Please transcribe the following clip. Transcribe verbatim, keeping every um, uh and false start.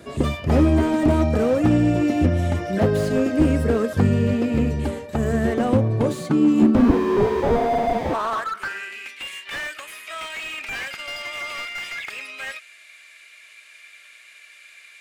Έλα ένα πρωί με ψηλή βροχή, έλα όπως είμαι. Εγώ θα είμαι εδώ, είμαι